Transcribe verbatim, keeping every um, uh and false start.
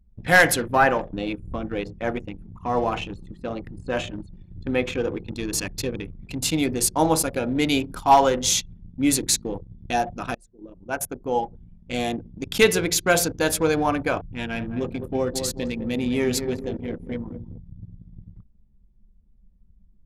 Parents are vital, and they fundraise everything from car washes to selling concessions to make sure that we can do this activity. Continue this almost like a mini college music school at the high school level. That's the goal, and the kids have expressed that that's where they want to go, and I'm looking forward to spending many years with them here at Fremont.